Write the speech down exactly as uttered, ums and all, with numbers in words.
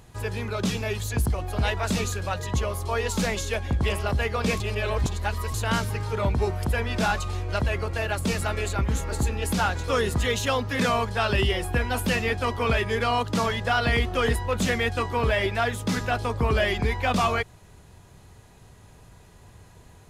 Chcę w nim rodzinę i wszystko, co najważniejsze, walczycie o swoje szczęście. Więc dlatego nie dzień nie rocznić tarce szansy, którą Bóg chce mi dać. Dlatego teraz nie zamierzam już bezczynnie stać. To jest dziesiąty rok, dalej jestem na scenie, to kolejny rok. No i dalej to jest podziemie, to kolejna już płyta, to kolejny kawałek.